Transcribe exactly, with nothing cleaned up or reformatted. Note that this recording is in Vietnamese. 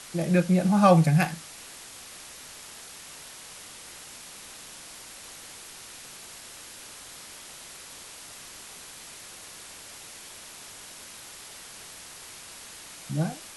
lại được nhận hoa hồng chẳng hạn. Đấy.